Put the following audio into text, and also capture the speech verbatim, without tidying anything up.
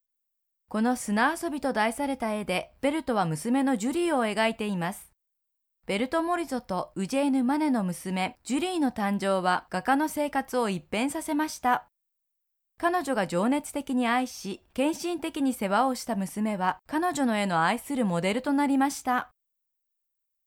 この砂遊びと題された絵でベルトは娘のジュリーを描いています。ベルト・モリゾとウジェーヌ・マネの娘ジュリーの誕生は画家の生活を一変させました。彼女が情熱的に愛し、献身的に世話をした娘は彼女の絵の愛するモデルとなりました。